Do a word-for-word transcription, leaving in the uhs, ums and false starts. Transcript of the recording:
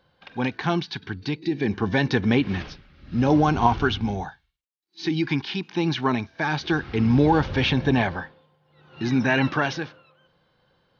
When it comes to predictive and preventive maintenance, no one offers more. So you can keep things running faster and more efficient than ever. Isn't that impressive?